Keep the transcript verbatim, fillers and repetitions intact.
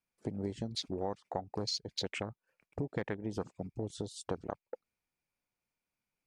invasions, wars, conquests, et cetera, two categories of composers developed.